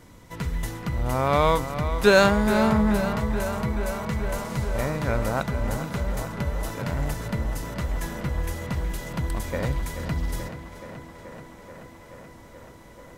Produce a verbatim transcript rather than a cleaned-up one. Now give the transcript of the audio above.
Oh, down. Okay, that. Okay.